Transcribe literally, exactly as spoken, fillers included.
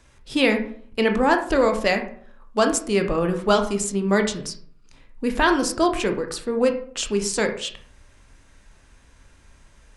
Here, in a broad thoroughfare, once the abode of wealthy city merchants, we found the sculpture works for which we searched.